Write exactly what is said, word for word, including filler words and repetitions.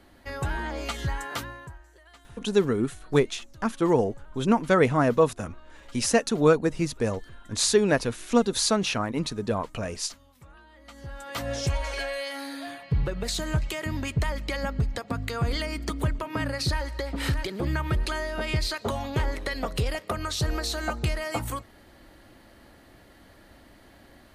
Up to the roof, which, after all, was not very high above them, he set to work with his bill and soon let a flood of sunshine into the dark place.